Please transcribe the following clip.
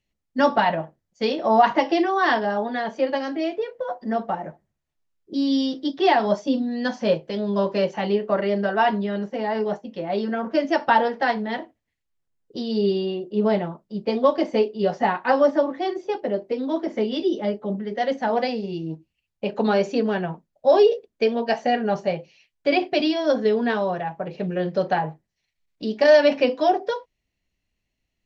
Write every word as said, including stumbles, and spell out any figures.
No paro, ¿sí? O hasta que no haga una cierta cantidad de tiempo, no paro. ¿Y, y qué hago? Si, no sé, tengo que salir corriendo al baño, no sé, algo así que hay una urgencia, paro el timer y, y bueno, y tengo que seguir, o sea, hago esa urgencia, pero tengo que seguir y al completar esa hora y es como decir, bueno, hoy tengo que hacer, no sé, tres periodos de una hora, por ejemplo, en total. Y cada vez que corto,